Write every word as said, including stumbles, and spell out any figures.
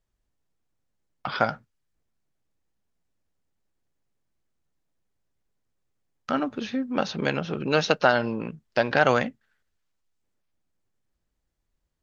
Ajá. No, no, pues sí, más o menos. No está tan, tan caro, ¿eh?